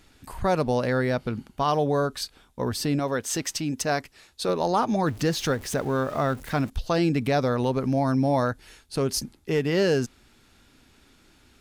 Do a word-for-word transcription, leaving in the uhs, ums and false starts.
incredible area up in Bottle Works, what we're seeing over at sixteen Tech. So a lot more districts that were are kind of playing together a little bit more and more. So it's it is